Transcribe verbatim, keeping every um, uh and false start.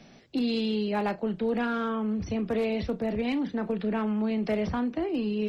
Y a la cultura siempre súper bien, es una cultura muy interesante y